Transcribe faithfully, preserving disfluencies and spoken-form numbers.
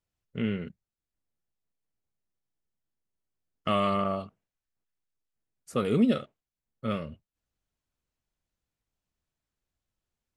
うん。ああ、そうね、海の、うん。